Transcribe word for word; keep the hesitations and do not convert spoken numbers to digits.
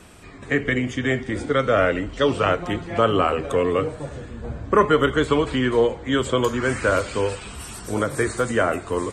e per incidenti stradali causati dall'alcol. Proprio per questo motivo io sono diventato una testa di alcol.